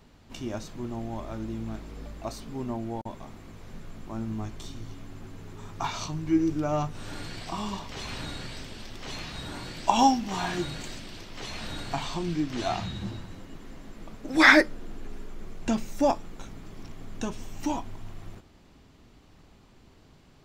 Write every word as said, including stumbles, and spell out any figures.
Okay, hasbunallah al-liman, hasbunallah wal maki. Alhamdulillah. Oh. Oh my. Alhamdulillah. What the fuck? The fuck?